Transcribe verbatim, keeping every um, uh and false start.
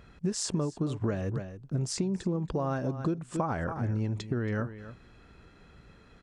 This smoke was red and seemed to imply a good fire in the interior.